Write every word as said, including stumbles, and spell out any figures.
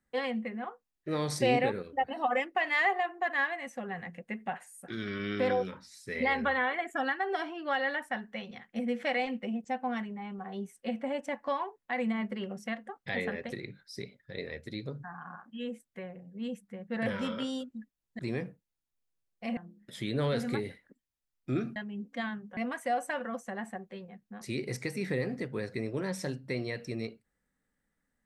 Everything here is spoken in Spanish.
obviamente, ¿no? No, sí, Pero pero... la mejor empanada es la empanada venezolana, ¿qué te pasa? mm, Pero no la sé. empanada venezolana no es igual a la salteña, es diferente, es hecha con harina de maíz. Esta es hecha con harina de trigo, ¿cierto? La Harina de salteña. trigo, sí, harina de trigo. Ah, viste, viste, pero es Ah, divina. dime. Es, Sí, no, es es demasiado, que... ¿Mm? me encanta. Es demasiado sabrosa la salteña, ¿no? Sí, es que es diferente, pues, que ninguna salteña tiene